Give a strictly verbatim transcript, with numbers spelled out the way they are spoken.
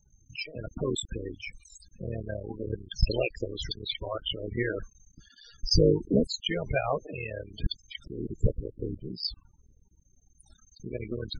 and a post page. And uh, we'll go ahead and select those from this box right here. So let's jump out and create a couple of pages. So we're going to go into